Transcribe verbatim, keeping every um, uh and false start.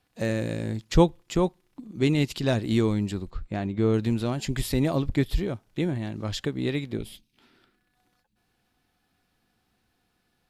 Ee, çok çok beni etkiler iyi oyunculuk. Yani gördüğüm zaman, çünkü seni alıp götürüyor, değil mi? Yani başka bir yere gidiyorsun.